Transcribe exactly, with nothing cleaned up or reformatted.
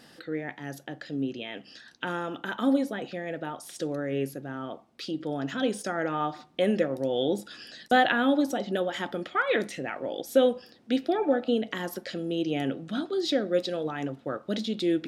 career as a comedian. Um, I always like hearing about stories about people and how they start off in their roles, but I always like to know what happened prior to that role. So before working as a comedian, what was your original line of work? What did you do